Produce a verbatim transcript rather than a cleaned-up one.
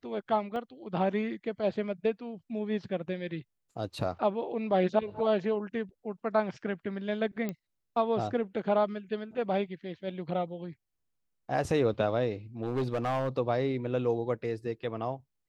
तू एक काम कर, तू उधारी के पैसे मत दे, तू मूवीज कर दे मेरी। अच्छा। अब उन भाई साहब को ऐसी उल्टी उटपटांग स्क्रिप्ट मिलने लग गई। अब वो हाँ, स्क्रिप्ट खराब मिलते मिलते भाई की फेस वैल्यू खराब हो गई। ऐसा ही होता है भाई, मूवीज बनाओ तो भाई मतलब लोगों का टेस्ट देख के बनाओ।